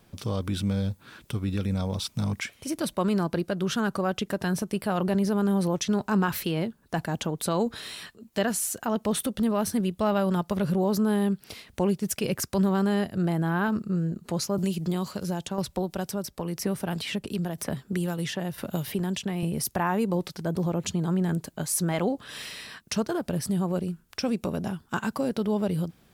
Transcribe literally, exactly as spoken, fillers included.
to, aby sme to videli na vlastné oči. Ty si to spomínal, prípad Dušana Kováčika, ten sa týka organizovaného zločinu a mafie Takáčovcov. Teraz ale postupne vlastne vyplávajú na povrch rôzne politicky exponované mená. V posledných dňoch začal spolupracovať s políciou František Imrece, bývalý šéf finančnej správy, bol to teda dlhoročný nominant Smeru. Čo teda presne hovorí? Čo vypovedá? A ako je to dôveryhodné?